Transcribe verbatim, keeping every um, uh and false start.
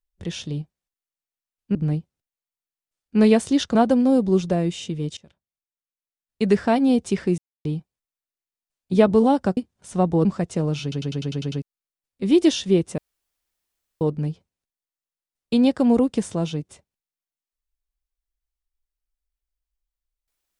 пришли. Дны. Но я слишком надо мною блуждающий вечер. И дыхание тихой земли. Я была, как и, свободно хотела жить. Видишь ветер холодный, и некому руки сложить.